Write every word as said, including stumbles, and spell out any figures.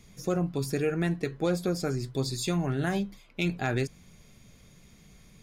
fueron posteriormente puestos a disposición online en A B C.